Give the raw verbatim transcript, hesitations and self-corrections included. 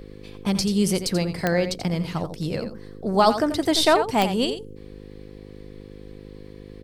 and to use it to encourage and help you. Welcome to the show, Peggy.